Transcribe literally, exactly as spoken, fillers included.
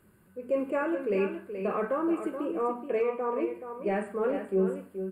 We can calculate the atomicity of triatomic gas molecules